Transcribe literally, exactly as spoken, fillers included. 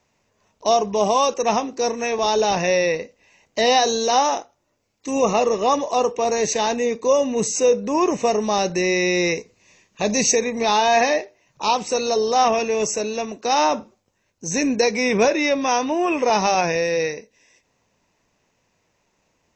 और बहुत रहम करने वाला है। ए अल्लाह, तू हर गम और परेशानी को मुझसे दूर फरमा दे। हदीस शरीफ में आया है, आप सल्लल्लाहु अलैहि वसल्लम का जिंदगी भर ये मामूल रहा है।